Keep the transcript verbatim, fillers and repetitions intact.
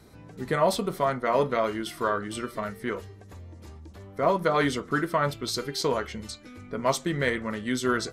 We can also define valid values for our user-defined field. Valid values are predefined specific selections that must be made when a user is